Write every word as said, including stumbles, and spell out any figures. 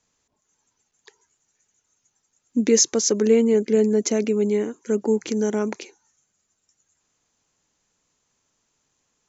Приспособление для натягивания прогулки на рамки.